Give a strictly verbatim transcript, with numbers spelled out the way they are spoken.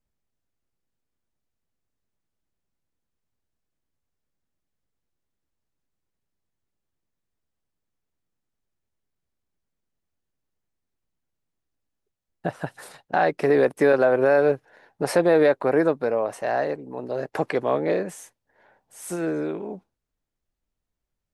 Ay, qué divertido, la verdad. No se me había ocurrido, pero, o sea, el mundo de Pokémon es, es, uh,